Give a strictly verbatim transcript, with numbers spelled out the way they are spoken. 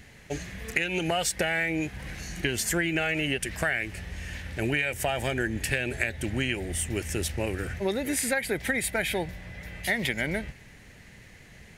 In the Mustang is three ninety at the crank, and we have five hundred ten at the wheels with this motor. Well, this is actually a pretty special engine, isn't it?